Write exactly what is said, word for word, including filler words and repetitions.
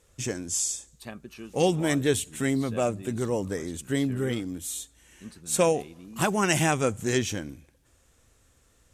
Old men just dream about the good old days, dream dreams. So I want to have a vision.